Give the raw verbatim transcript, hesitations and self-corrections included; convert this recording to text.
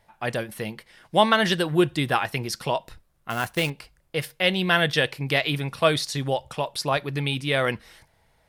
I don't think. One manager that would do that, I think, is Klopp. And I think if any manager can get even close to what Klopp's like with the media and